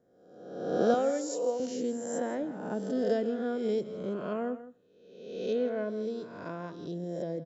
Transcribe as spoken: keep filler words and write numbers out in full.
Lawrence Wong Shyun Tsai, Abdul Ghani Hamid, and R A Ramli are in the